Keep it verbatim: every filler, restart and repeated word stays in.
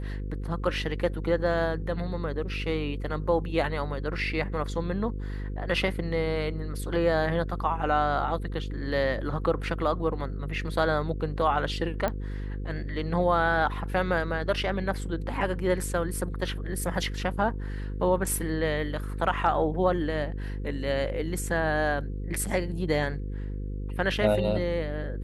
بتهكر الشركات وكده، ده ده هم ما يقدروش يتنبؤوا بيه يعني، او ما يقدروش يحموا نفسهم منه. انا شايف ان ان المسؤوليه هنا تقع على عاتق ال- الهاكر بشكل اكبر، وما فيش مساعده ممكن تقع على الشركه، أن- لان هو حرفيا ما ما يقدرش يامن نفسه ضد حاجه جديده لسه لسه مكتشف، لسه ما حدش اكتشفها. هو بس ال- اللي اخترعها، او هو اللي اللي لسه لسه حاجه جديده يعني. فانا شايف ان